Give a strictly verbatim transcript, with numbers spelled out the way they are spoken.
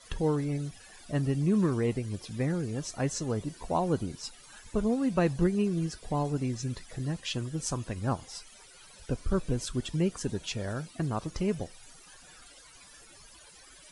inventorying and enumerating its various isolated qualities, but only by bringing these qualities into connection with something else, the purpose which makes it a chair and not a table.